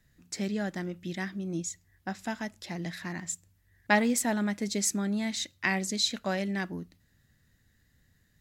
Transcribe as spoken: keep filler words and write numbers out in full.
تری آدم بیرحمی نیست و فقط کله خر است. برای سلامت جسمانیش ارزشی قائل نبود.